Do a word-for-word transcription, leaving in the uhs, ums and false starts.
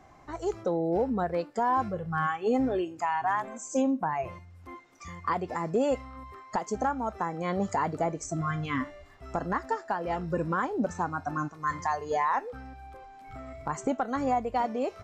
Setelah itu mereka bermain lingkaran simpai. Adik-adik, Kak Citra mau tanya nih ke adik-adik semuanya. Pernahkah kalian bermain bersama teman-teman kalian? Pasti pernah ya adik-adik?